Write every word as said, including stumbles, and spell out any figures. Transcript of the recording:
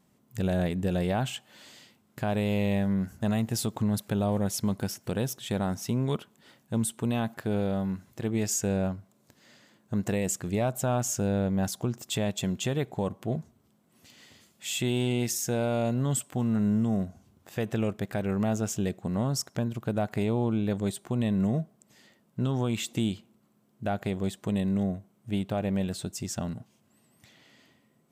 de la, de la Iași, care înainte să o cunosc pe Laura să mă căsătoresc și eram singur, îmi spunea că trebuie să îmi trăiesc viața, să-mi ascult ceea ce îmi cere corpul și să nu spun nu fetelor pe care urmează să le cunosc, pentru că dacă eu le voi spune nu, nu voi ști dacă îi voi spune nu viitoare mele soții sau nu.